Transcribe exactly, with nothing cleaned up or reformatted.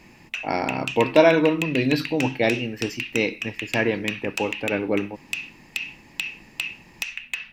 a aportar algo al mundo, y no es como que alguien necesite necesariamente aportar algo al mundo.